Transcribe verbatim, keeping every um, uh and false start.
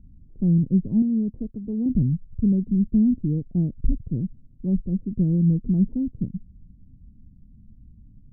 Flame is only a trick of the woman to make me fancy it a picture, lest I should go and make my fortune.